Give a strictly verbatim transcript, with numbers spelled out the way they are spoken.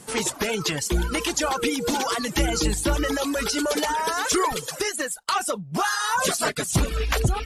It's dangerous. 느껴져 피부하는 텐션 선은 넘을지 몰라. True, this is awesome. Wow, just like a swoop.